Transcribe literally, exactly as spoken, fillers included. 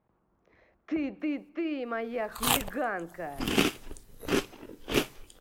Ты, ты, ты, моя хулиганка!